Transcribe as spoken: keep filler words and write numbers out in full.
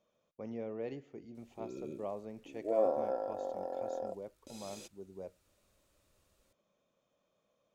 When you are ready for even faster browsing, check out my post on custom web commands with web.